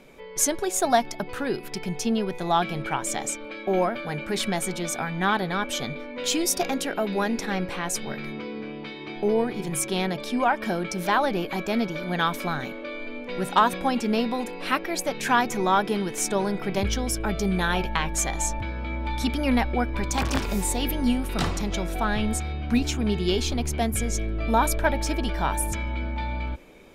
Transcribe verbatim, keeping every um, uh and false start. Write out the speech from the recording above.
Simply select Approve to continue with the login process, or when push messages are not an option, choose to enter a one-time password, or even scan a Q R code to validate identity when offline. With AuthPoint enabled, hackers that try to log in with stolen credentials are denied access, keeping your network protected and saving you from potential fines, breach remediation expenses, lost productivity costs,